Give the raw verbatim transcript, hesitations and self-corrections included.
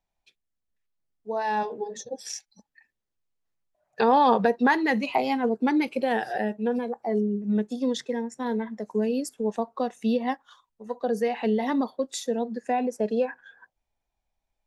و واشوف. اه بتمنى دي حقيقة، انا بتمنى كده، آه، ان انا لأ، لما تيجي مشكلة مثلا اهدى كويس وافكر فيها، وافكر ازاي احلها، ما اخدش رد فعل سريع.